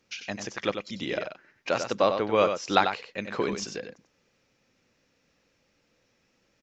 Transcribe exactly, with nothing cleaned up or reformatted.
encyclopedia, just about the words luck and coincidence.